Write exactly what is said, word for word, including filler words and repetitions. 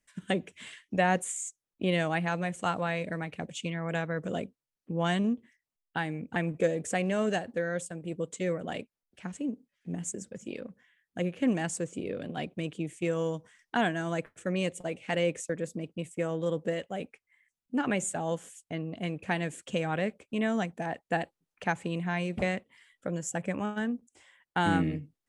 Like that's, you know, I have my flat white or my cappuccino or whatever, but like one, I'm, I'm good. Cause I know that there are some people too, where like caffeine messes with you. Like it can mess with you and like make you feel, I don't know, like for me, it's like headaches or just make me feel a little bit like not myself and, and kind of chaotic, you know, like that, that caffeine high you get from the second one. Um, mm.